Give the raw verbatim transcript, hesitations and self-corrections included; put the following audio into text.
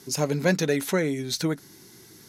have invented a phrase to